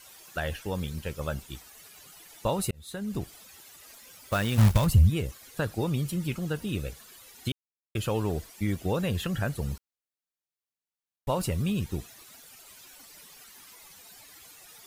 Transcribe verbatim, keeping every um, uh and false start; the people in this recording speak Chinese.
来说明这个问题。保险深度反映保险业在国民经济中的地位及收入与国内生产总保险密度。